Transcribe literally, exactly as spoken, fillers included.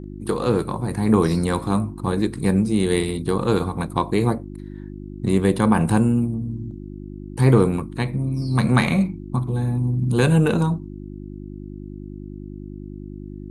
Chỗ ở có phải thay đổi được nhiều không? Có dự kiến gì về chỗ ở hoặc là có kế hoạch gì về cho bản thân thay đổi một cách mạnh mẽ hoặc là lớn hơn nữa không?